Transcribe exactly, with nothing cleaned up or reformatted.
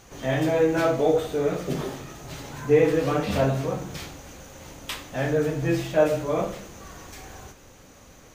And in the box uh, there is one shelf, and with this shelf uh,